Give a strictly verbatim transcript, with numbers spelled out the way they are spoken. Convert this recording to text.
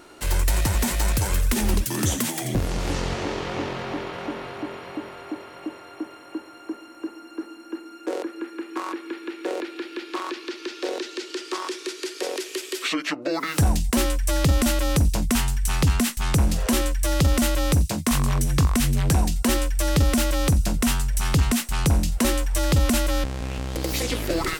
Shake your booty. Shake your booty.